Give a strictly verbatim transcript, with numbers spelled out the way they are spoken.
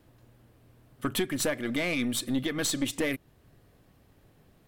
for two consecutive games, and you get Mississippi State